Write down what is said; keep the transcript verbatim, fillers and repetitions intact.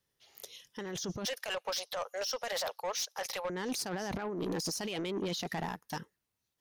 En el supòsit que l'opositor no superés el curs, el tribunal s'haurà de reunir necessàriament i aixecarà acta.